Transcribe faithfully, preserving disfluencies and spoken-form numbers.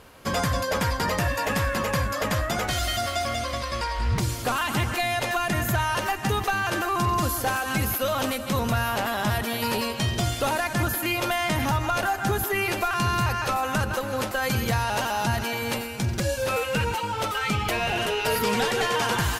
काहे के परेशान तू बालू साली सोनी कुमारी, तोहरा खुशी में हमारो खुशी बा, कल तू तैयारी।